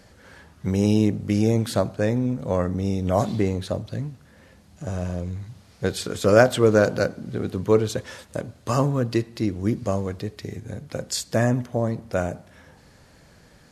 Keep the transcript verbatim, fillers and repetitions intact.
me being something or me not being something. Um, it's, so that's where that, that the Buddha said, that bhava ditti, vibhava ditti, that, that standpoint that